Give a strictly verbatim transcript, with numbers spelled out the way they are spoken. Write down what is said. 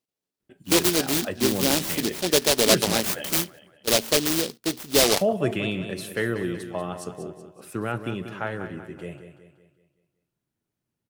Yorinobu devient ainsi le fondateur de la branche de la famille Tokugawa. Call the game as fairly as possible throughout the entirety of the game.